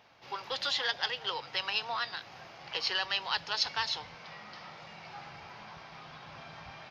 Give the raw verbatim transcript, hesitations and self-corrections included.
Kung gusto silang ariglo, tayo mahimo ana. Kaya sila may mo atras sa kaso.